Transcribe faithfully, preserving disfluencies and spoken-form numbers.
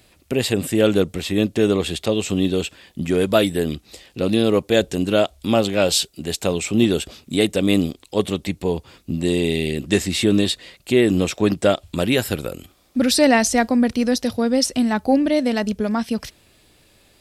presencial del presidente de los Estados Unidos, Joe Biden. La Unión Europea tendrá más gas de Estados Unidos y hay también otro tipo de decisiones que nos cuenta María Cerdán. Bruselas se ha convertido este jueves en la cumbre de la diplomacia occidental.